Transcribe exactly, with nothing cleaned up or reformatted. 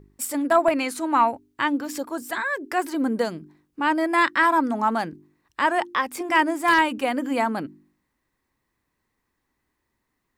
बासजों दावबायनाय समाव आं गोसोखौ जा गाज्रि मोनदों मानोना आराम नङामोन आरो आथिं गानो जायगायानो गैयामोन।